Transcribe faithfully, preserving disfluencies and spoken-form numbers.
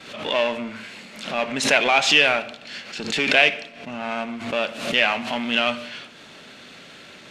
Um, I missed that last year. It's a toothache, um, but yeah, I'm, I'm you know.